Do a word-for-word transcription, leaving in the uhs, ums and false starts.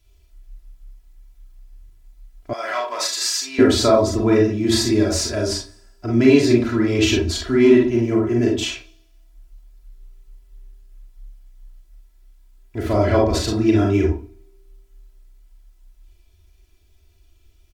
Father, help us to see ourselves the way that you see us, as amazing creations created in your image. And Father, help us to lean on you.